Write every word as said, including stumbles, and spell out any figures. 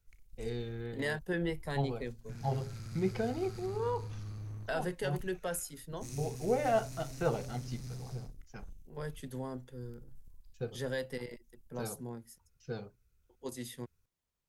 Il est Euh, un peu en mécanique, vrai, un peu. en vrai. Mécanique, non. Avec, avec le passif, non? Bon, ouais, un- un- c'est vrai, un petit peu. Ouais, c'est vrai, Ouais, tu dois un peu c'est vrai, gérer tes, tes c'est vrai, placements, et cetera. c'est vrai. Position.